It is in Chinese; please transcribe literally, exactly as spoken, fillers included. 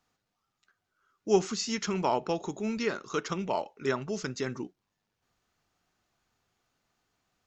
沃夫西城堡包括宫殿和城堡两部分建筑。